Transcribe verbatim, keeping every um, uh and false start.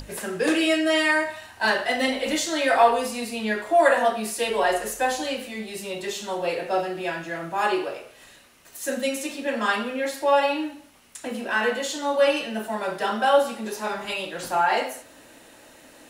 Get some booty in there. Um, and then additionally, you're always using your core to help you stabilize, especially if you're using additional weight above and beyond your own body weight. Some things to keep in mind when you're squatting: if you add additional weight in the form of dumbbells, you can just have them hang at your sides.